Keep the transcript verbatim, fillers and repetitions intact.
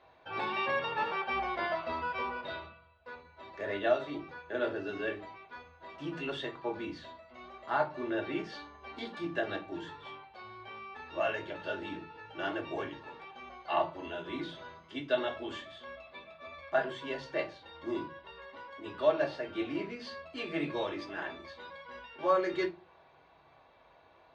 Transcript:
Καρελιώτη, τίτλος εκπομπής. Άκου να δεις ή κοίτα να ακούσεις. Βάλε και από τα δύο, να είναι μπόλικο. Άκου να δεις, κοίτα να ακούσεις. Παρουσιαστές. Μ. Νικόλας Αγγελίδης ή Γρηγόρης Νάνης. Βάλε και